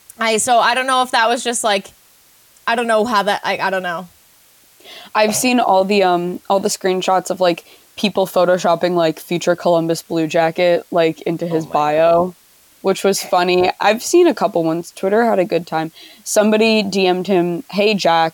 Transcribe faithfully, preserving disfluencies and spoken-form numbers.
I so I don't know if that was just like, I don't know how that, I, I don't know. I've seen all the um all the screenshots of like people photoshopping like future Columbus Blue Jacket like into his oh bio, God. Which was funny. I've seen a couple ones. Twitter had a good time. Somebody D M'd him, "Hey Jack,